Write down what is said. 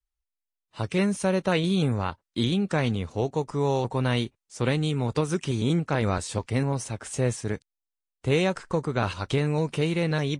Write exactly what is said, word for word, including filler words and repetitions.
派遣された委員は、委員会に報告を行い、それに基づき委員会は所見を作成する。締約国が派遣を受け入れない